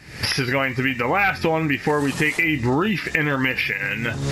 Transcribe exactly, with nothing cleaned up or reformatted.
This is going to be the last one before we take a brief intermission.